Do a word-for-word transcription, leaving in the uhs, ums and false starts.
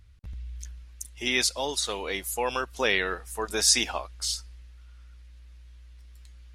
He is also a former player for the Seahawks.